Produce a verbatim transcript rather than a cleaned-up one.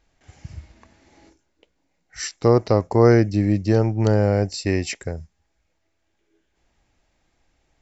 что такое дивидендная отсечка